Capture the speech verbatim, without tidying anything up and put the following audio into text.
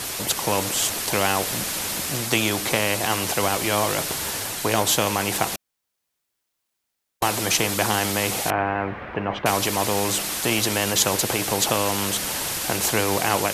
clubs throughout the U K and throughout Europe. We also manufacture like the machine behind me, uh, the nostalgia models. These are mainly sold to people's homes and through outlets.